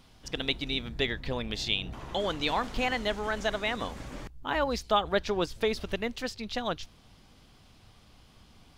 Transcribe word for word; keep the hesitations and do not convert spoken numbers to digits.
It's gonna make you an even bigger killing machine. Oh, and the arm cannon never runs out of ammo. I always thought Retro was faced with an interesting challenge.